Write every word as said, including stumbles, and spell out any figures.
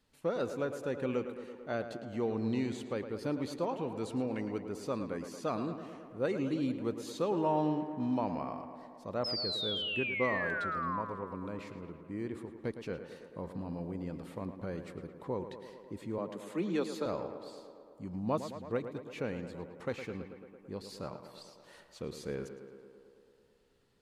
First, let's take a look at your newspapers. And we start off this morning with the Sunday Sun. They lead with "So long, Mama." South Africa says goodbye to the mother of a nation with a beautiful picture of Mama Winnie on the front page with a quote, "If you are to free yourselves, you must break the chains of oppression yourselves." So says